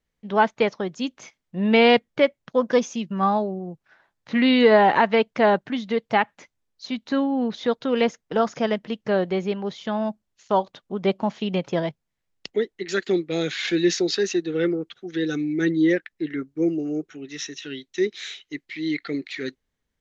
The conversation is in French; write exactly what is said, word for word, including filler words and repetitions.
doivent être dites, mais peut-être progressivement ou plus euh, avec euh, plus de tact, surtout surtout les- lorsqu'elle implique euh, des émotions fortes ou des conflits d'intérêts. Oui, exactement. Bah, f- l'essentiel, c'est de vraiment trouver la manière et le bon moment pour dire cette vérité. Et puis, comme tu as